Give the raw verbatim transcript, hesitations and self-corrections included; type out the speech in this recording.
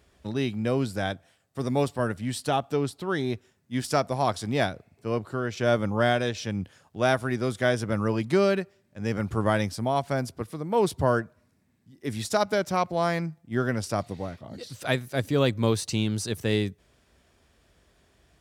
the league knows that for the most part, if you stop those three, you stop the Hawks. And yeah, Philip Kurashev and Radish and Lafferty, those guys have been really good, and they've been providing some offense. But for the most part, if you stop that top line, you're going to stop the Blackhawks. I, I feel like most teams, if they